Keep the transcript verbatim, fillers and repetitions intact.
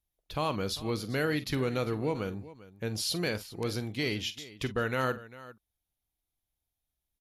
Thomas was married to another woman, and Smith was engaged to Bernard.